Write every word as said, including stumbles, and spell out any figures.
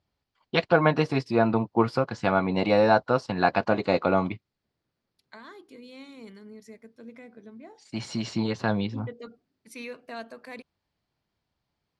Y actualmente estoy estudiando un curso que se llama Minería de Datos en la Católica de Colombia. Ay, qué bien, la Universidad Católica de Colombia. Sí, sí, sí, esa Y misma. te to- sí, te va a tocar